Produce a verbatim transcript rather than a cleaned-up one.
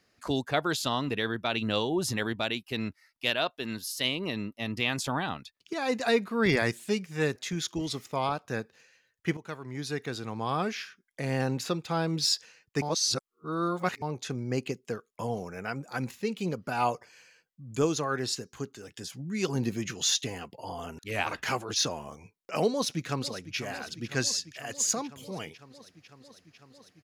cool cover song that everybody knows and everybody can get up and sing and, and dance around. Yeah, I, I agree. I think that two schools of thought that people cover music as an homage, and sometimes they also serve to make it their own. And I'm I'm thinking about those artists that put like this real individual stamp on, yeah. on a cover song. It almost becomes almost like becomes, jazz becomes, because becomes, at some point,